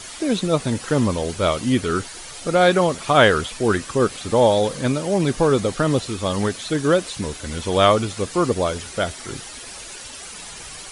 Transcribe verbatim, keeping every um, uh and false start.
There's nothing criminal about either, but I don't hire sporty clerks at all, and the only part of the premises on which cigarette smoking is allowed is the fertilizer factory.